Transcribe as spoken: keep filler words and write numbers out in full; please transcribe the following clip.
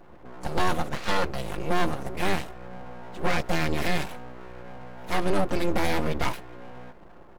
The love of the hobby and love of the game is right there in your head. Have an opening day every day.